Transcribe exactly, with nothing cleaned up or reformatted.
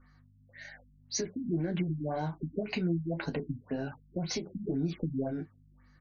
Sous forme de nodules noirs et quelques millimètres d'épaisseur, constituent le mycélium.